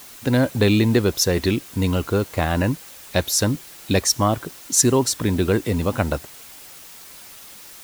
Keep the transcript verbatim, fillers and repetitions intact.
ഇതിന് ഡെല്ലിൻ്റെ വെബ്സൈറ്റിൽ നിങ്ങൾക്ക് കാനൺ, എപ്സൺ, ലെക്സ്മാർക്ക്, സിറോക്സ് പ്രിൻ്റുകൾ എന്നിവ കണ്ടെത്തും.